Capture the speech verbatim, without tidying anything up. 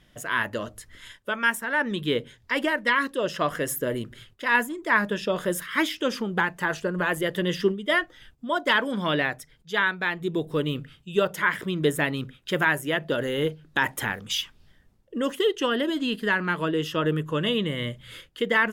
از اعداد و مثلا میگه اگر ده تا شاخص داریم که از این ده تا شاخص هشت تاشون بدتر شدن وضعیت رو نشون میدن، ما در اون حالت جمع بندی بکنیم یا تخمین بزنیم که وضعیت داره بدتر میشه. نکته جالب دیگه که در مقاله اشاره میکنه اینه که در